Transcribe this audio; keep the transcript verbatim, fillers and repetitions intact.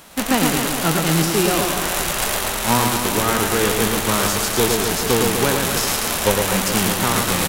Dependent of M C O. Armed with a wide array of improvised explosives and stolen weapons, Auto nineteen combat